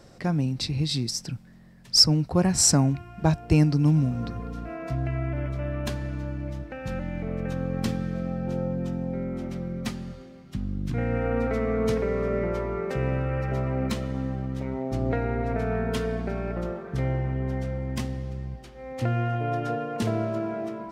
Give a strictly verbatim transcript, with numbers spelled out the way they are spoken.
unicamente registro. Sou um coração batendo no mundo.